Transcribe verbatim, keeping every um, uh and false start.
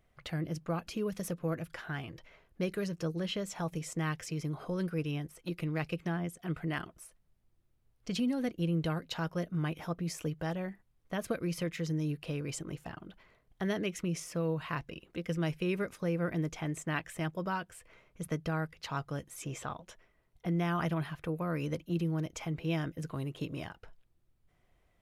Turn is brought to you with the support of Kind, makers of delicious, healthy snacks using whole ingredients you can recognize and pronounce. Did you know that eating dark chocolate might help you sleep better? That's what researchers in the U K recently found. And that makes me so happy because my favorite flavor in the ten snack sample box is the dark chocolate sea salt. And now I don't have to worry that eating one at ten p.m. is going to keep me up.